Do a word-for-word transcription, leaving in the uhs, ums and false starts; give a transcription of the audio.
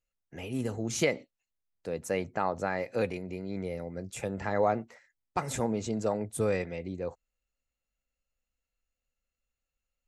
美丽的弧线。对，这一道在二零零一年我们全台湾棒球迷心中最美丽的弧线。